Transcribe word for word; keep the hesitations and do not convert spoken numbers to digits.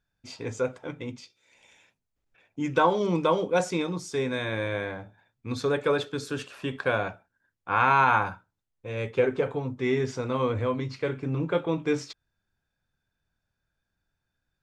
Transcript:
Exatamente. E dá um dá um assim, eu não sei, né, não sou daquelas pessoas que fica: "Ah, eh, quero que aconteça", não, eu realmente quero que nunca aconteça.